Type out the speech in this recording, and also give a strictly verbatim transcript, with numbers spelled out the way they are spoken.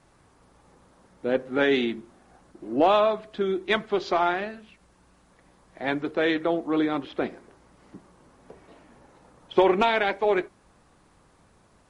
that they love to emphasize and that they don't really understand. So tonight I thought it